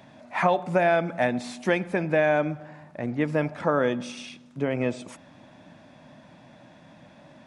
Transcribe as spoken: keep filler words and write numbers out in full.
help them and strengthen them and give them courage during his